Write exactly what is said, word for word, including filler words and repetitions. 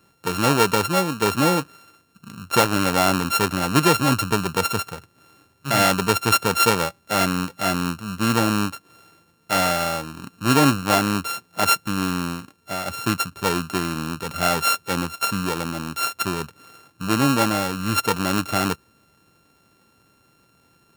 There's no way, there's no, there's no juggling around and figuring out. We just want to build the best district, mm-hmm. uh, the best district server, and and we don't, um, we don't want us being a free-to-play game that has N F T elements to it. We don't want to use that money kind of